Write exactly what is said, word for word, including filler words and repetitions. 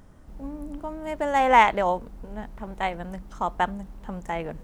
ก็ไม่เป็นไรแหละเดี๋ยวทำใจแป๊บนึงขอแป๊บนึงทำใจก่อน